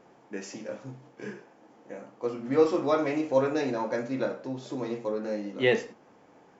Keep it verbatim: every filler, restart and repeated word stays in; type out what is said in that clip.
that's it ah ya cause we also don't want many foreigner in our country lah too so many foreigner already lah